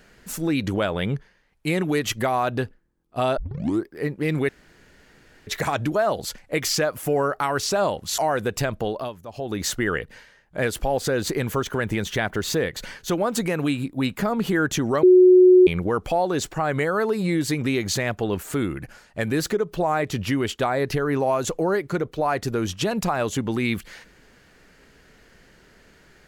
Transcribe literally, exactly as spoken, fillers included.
earthly dwelling in which God, uh, in, in which God dwells, except for ourselves are the temple of the Holy Spirit, as Paul says in First Corinthians chapter six. So once again, we, we come here to Romans, where Paul is primarily using the example of food. And this could apply to Jewish dietary laws, or it could apply to those Gentiles who believed